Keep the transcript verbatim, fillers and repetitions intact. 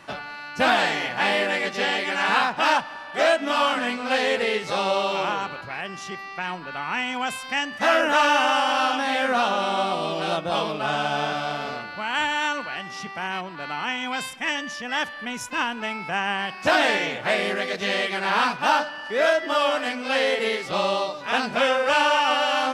Hey, hey, like a chicken, ha, ha. Good morning, ladies, oh. Ah, but when she found that I was scant, well, when she found that I was scant, she left me standing there. Hey, hey, rick a jig and a ha ha. Good morning, ladies, oh, and hurrah.